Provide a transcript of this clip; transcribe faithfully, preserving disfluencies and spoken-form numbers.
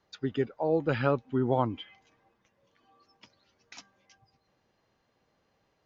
we get all the help we want.